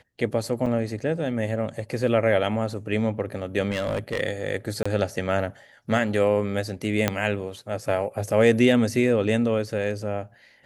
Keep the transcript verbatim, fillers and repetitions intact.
¿Qué pasó con la bicicleta? Y me dijeron, es que se la regalamos a su primo porque nos dio miedo de que, que usted se lastimara. Man, yo me sentí bien mal, vos. Hasta, hasta hoy en día me sigue doliendo esa, esa,